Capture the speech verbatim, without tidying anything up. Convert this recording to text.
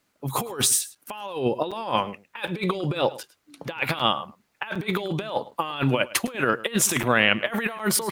of course, follow along at big gold belt dot com, at Big Gold Belt on what? Twitter, Instagram, every darn social